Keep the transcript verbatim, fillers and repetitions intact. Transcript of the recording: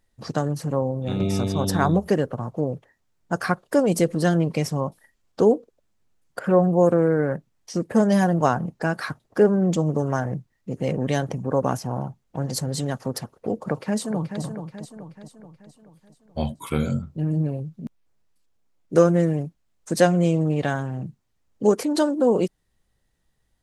부담스러운 면이 있어서 잘 안 음, 먹게 되더라고. 아, 가끔 이제 부장님께서 또 그런 거를 불편해하는 거 아니까 가끔 정도만 이제 우리한테 물어봐서 언제 점심 약속 잡고 그렇게 할 수는 없더라고. 어, 그래. 음, 너는 부장님이랑 뭐 팀장도